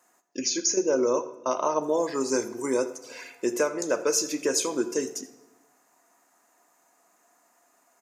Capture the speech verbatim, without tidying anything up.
Il succède alors à Armand-Joseph Bruyat et termine la pacification de Tahiti.